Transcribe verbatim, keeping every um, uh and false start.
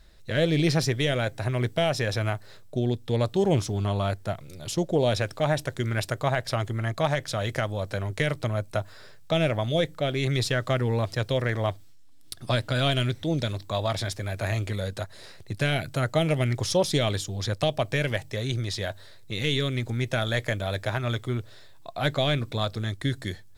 Ja Elli lisäsi vielä, että hän oli pääsiäisenä kuullut tuolla Turun suunnalla, että sukulaiset kaksikymmentä kahdeksankymmentäkahdeksan ikävuoteen on kertonut, että Kanerva moikkaili ihmisiä kadulla ja torilla, vaikka ei aina nyt tuntenutkaan varsinaisesti näitä henkilöitä, niin tämä, tämä Kanervan niin kuin sosiaalisuus ja tapa tervehtiä ihmisiä niin ei ole niin kuin mitään legendaa, eli hän oli kyllä aika ainutlaatuinen kyky